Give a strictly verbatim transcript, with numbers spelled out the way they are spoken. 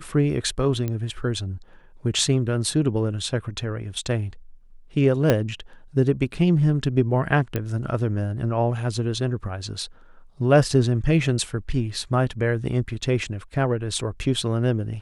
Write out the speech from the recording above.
free exposing of his prison, which seemed unsuitable in a Secretary of State. He alleged that it became him to be more active than other men in all hazardous enterprises, lest his impatience for peace might bear the imputation of cowardice or pusillanimity.